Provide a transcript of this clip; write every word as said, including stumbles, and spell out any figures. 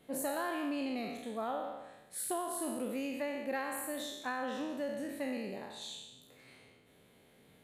O salário mínimo em Portugal só sobrevive graças à ajuda de familiares.